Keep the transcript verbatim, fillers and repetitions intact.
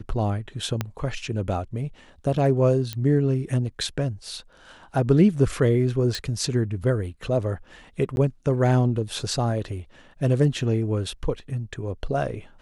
reply to some question about me that I was merely an expense. I believe the phrase was considered very clever. It went the round of society, and eventually was put into a play.